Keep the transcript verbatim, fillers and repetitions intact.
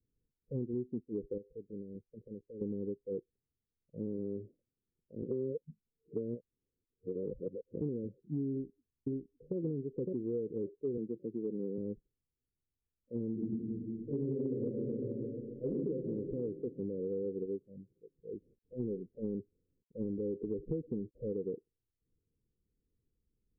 trying to listen to yourself, you know, sometimes I know that, but, uh, uh, yeah, anyway, you, you hold on just like you would, or hold on just like you would in your life. And, and uh, I used to have an entire system by the way over the weekend, but I was playing over the phone, and uh, the rotation part of it,